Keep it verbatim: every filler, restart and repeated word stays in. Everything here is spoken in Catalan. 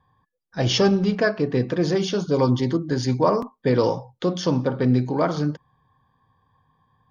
Això indica que té tres eixos de longitud desigual però tots són perpendiculars entre si.